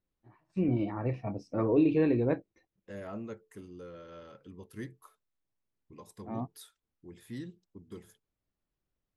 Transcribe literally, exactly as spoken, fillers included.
أنا حاسس اني عارفها، بس قول لي كده الاجابات. آه عندك ال- البطريق اه. والاخطبوط والفيل والدولفين.